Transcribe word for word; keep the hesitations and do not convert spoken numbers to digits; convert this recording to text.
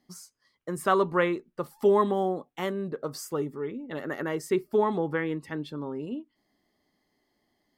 and celebrate the formal end of slavery, and, and, and I say formal very intentionally,